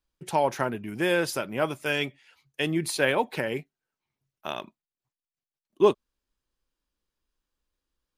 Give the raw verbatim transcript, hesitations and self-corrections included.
Utah trying to do this, that, and the other thing. And you'd say, okay, um, look,